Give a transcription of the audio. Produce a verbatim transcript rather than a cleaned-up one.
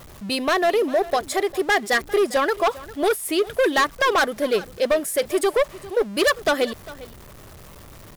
ବିମାନରେ ମୋ ପଛରେ ଥିବା ଯାତ୍ରୀ ଜଣକ ମୋ ସିଟ୍‌କୁ ଲାତ ମାରୁଥିଲେ ଏବଂ ସେଥି ଯୋଗୁଁ ମୁଁ ବିରକ୍ତ ହେଲି।